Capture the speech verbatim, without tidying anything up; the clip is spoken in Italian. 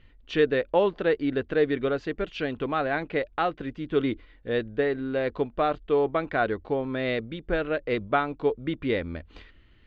cede oltre il tre virgola sei per cento, male anche altri titoli eh, del comparto bancario come BPER e Banco B P M.